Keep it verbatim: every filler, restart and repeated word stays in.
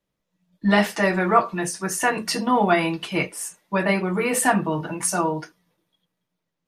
Leftover Rocknes were sent to Norway in kits, where they were reassembled and sold.